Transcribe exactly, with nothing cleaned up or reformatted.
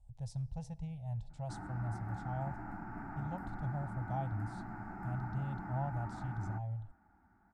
With the simplicity and trustfulness of a child, he looked to her for guidance, and did all that she desired.